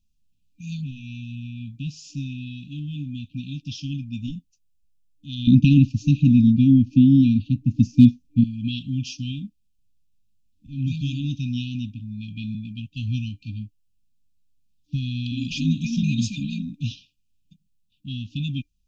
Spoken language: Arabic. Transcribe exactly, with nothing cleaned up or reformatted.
آه، بس آه، أول ما اتنقلت الشغل الجديد، آه، أنت عارف الساحل الجو فيه حتى في الصيف آه، معقول شوية مقارنة يعني بال... بال... بالقاهرة وكده. فأنا أصلا بالفعل آه، فأنا